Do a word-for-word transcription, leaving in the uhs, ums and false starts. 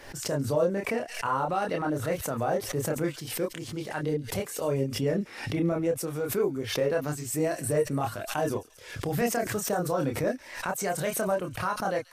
Christian Solmecke, aber der Mann ist Rechtsanwalt, deshalb möchte ich wirklich mich an den Text orientieren, den man mir zur Verfügung gestellt hat, was ich sehr selten mache. Also, Professor Christian Solmecke hat sich als Rechtsanwalt und Partner der